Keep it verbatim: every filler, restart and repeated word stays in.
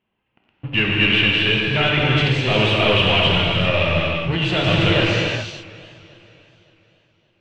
You ever get a chance to see it? No, I didn't get a chance to see it. I was, I was watching it. Uh, where you saw it?